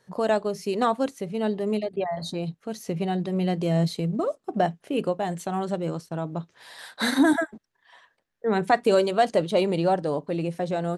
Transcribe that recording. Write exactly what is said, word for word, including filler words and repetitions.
Ancora così. No, forse fino al duemiladieci. Forse fino al duemiladieci. Boh, vabbè, figo, pensa, non lo sapevo sta roba. Ma infatti ogni volta, cioè io mi ricordo quelli che facevano